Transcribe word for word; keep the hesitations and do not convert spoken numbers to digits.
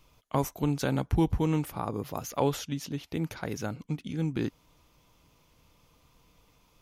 Aufgrund seiner purpurnen Farbe war es ausschließlich den Kaisern und ihren Bildern